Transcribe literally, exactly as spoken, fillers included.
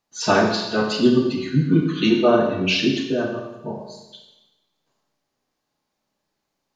Zeit datieren die Hügelgräber im Schiltberger Forst.